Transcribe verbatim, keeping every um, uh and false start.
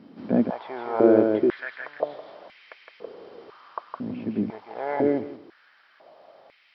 Back to uh, two seconds. We should be good there.